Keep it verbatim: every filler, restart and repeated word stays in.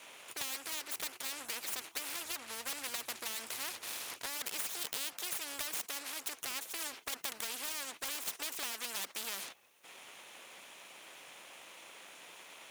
Plant है, आप इसका ट्रंक देख सकते हैं, ये बोगनविला का प्लांट है और इसकी एक ही सिंगल स्टेम है जो काफ़ी ऊपर तक गई है और ऊपर इसमें फ्लावरिंग आती है।